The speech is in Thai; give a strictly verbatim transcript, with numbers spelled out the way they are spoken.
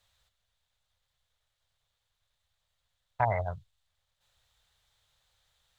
ใช่ครับ